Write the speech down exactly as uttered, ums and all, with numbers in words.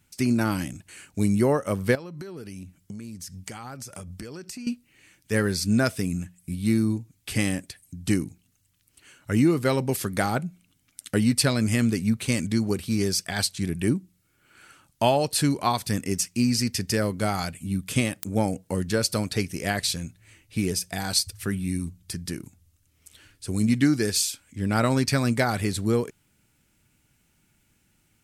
sixty-nine. When your availability meets God's ability, there is nothing you can't do. Are you available for God? Are you telling him that you can't do what he has asked you to do? All too often, it's easy to tell God you can't, won't, or just don't take the action he has asked for you to do. So when you do this, you're not only telling God his will